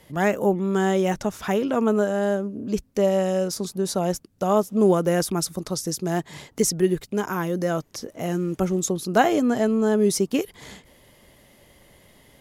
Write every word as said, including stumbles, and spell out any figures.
Nei, om jeg tar feil da, men litt sånn som du sa i stad, noe av det som er så fantastisk med disse produktene er jo det at en person som, som deg, en, en musiker,